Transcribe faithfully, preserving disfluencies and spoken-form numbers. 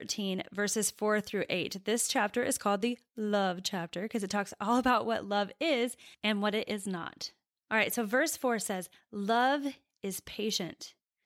thirteen, verses four through eight. This chapter is called the love chapter because it talks all about what love is and what it is not. All right, so verse four says, love is patient.